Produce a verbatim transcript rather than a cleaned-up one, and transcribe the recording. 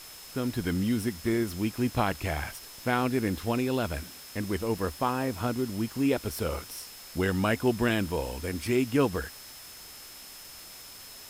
Welcome to the Music Biz Weekly Podcast, founded in twenty eleven and with over five hundred weekly episodes, where Michael Brandvold and Jay Gilbert